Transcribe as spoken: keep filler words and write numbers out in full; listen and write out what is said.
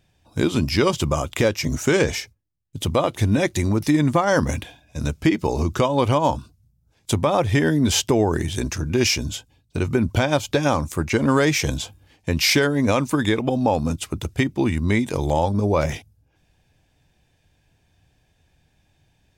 isn't just about catching fish. It's about connecting with the environment and the people who call it home. It's about hearing the stories and traditions that have been passed down for generations and sharing unforgettable moments with the people you meet along the way.